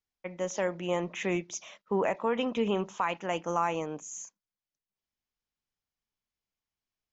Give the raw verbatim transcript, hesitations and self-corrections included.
the Serbian troops, who, according to him, fight like lions.